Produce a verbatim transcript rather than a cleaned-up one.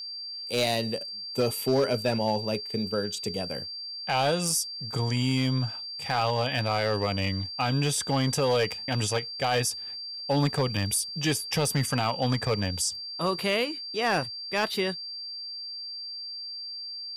And the four of them all like converge together. As Gleam, Kala, and I are running, I'm just going to like, I'm just like, guys, only code names. Just trust me for now, only code names. Okay, yeah, gotcha.